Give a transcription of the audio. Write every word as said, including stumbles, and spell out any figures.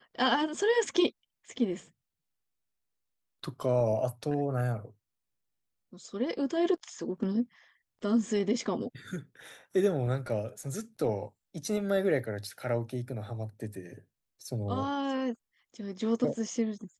あ、あ、それは好き。好きです。とか、あと、なんやろ。それ歌えるってすごくない？男性でしかも。え、でもなんか、そのずっといちねんまえぐらいからちょっとカラオケ行くのハマってて、その、ああ、じゃあ上達してるんです。